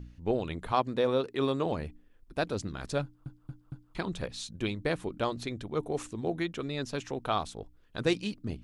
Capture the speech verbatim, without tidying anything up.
born in Carbondale, Illinois, but that doesn't matter. Countess doing barefoot dancing to work off the mortgage on the ancestral castle, and they eat me.